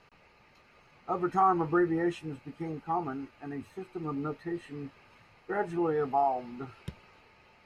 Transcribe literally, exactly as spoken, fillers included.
Over time, abbreviations became common, and a system of notation gradually evolved.